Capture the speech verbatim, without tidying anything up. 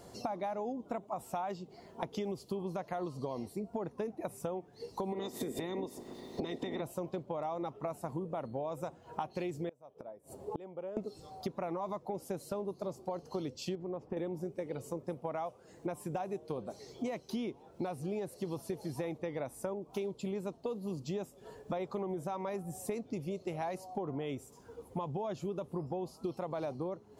pagar outra passagem aqui nos tubos da Carlos Gomes. Importante ação, como nós fizemos na integração temporal na Praça Rui Barbosa há três meses atrás. Lembrando que para a nova concessão do transporte coletivo nós teremos integração temporal na cidade toda. E aqui, nas linhas que você fizer a integração, quem utiliza todos os dias vai economizar mais de cento e vinte reais por mês. Uma boa ajuda para o bolso do trabalhador,